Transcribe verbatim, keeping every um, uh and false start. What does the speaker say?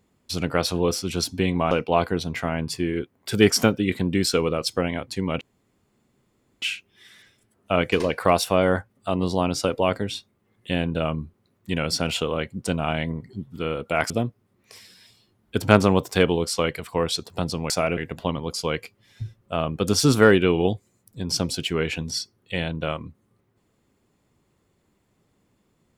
an aggressive list is just being my blockers and trying to, to the extent that you can do so without spreading out too much, uh, get like crossfire on those line of sight blockers and, um, you know, essentially like denying the backs of them. It depends on what the table looks like. Of course, it depends on what side of your deployment looks like. Um, but this is very doable in some situations. And, um,